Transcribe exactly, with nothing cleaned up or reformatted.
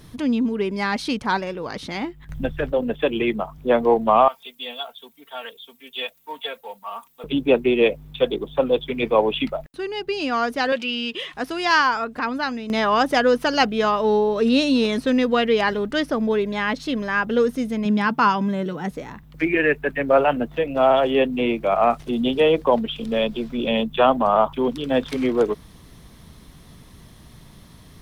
တူညီမှုတွေများရှိထားလဲလို့ပါရှင်နှစ်ဆက်သုံးနှစ်ဆက်လေးမှာရန်ကုန်မှာပြည်ပြန်ကအဆိုပြုထားတဲ့အဆိုပြုချက် project ပေါ်မှာမပြီးပြတ်သေးတဲ့ချက်တွေကိုဆက်လက်ဆွေးနွေးသွားဖို့ရှိပါတယ်ဆွေးနွေးပြီးရင်ရောဆရာတို့ဒီအစိုးရခေါင်းဆောင်တွေနဲ့ရောဆရာတို့ဆက်လက်ပြီးတော့ဟိုအရင်အရင်ဆွေးနွေးပွဲတွေရလို့တွေ့ဆုံမှုတွေများရှိမလားဘယ်လိုအစီအစဉ်တွေများပါအောင်မလဲလို့အဆရာပြီးခဲ့တဲ့စက်တင်ဘာလ၂၅ရက်နေ့ကဒီငြိမ်းချမ်းရေးကော်မရှင်နဲ့ ဒီ ပီ အန် ကြားမှာကြိုညှိနှိုင်းဆွေးနွေးပွဲကို